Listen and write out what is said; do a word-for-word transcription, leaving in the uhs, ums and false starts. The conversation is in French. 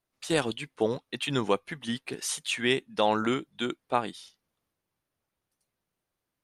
Pierre-du-Pont est une voie publique située dans le de Paris.